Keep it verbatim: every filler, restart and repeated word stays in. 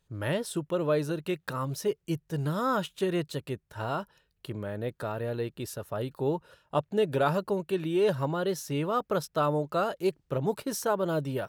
मैं सुपरवाइज़र के काम से इतना आश्चर्यचकित था कि मैंने कार्यालय की सफाई को अपने ग्राहकों के लिए हमारे सेवा प्रस्तावों का एक प्रमुख हिस्सा बना दिया।